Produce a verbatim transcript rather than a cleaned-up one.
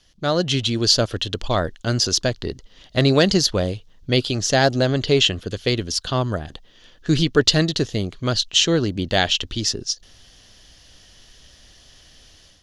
Malagigi was suffered to depart, unsuspected, and he went his way, making sad lamentation for the fate of his comrade, who he pretended to think must surely be dashed to pieces.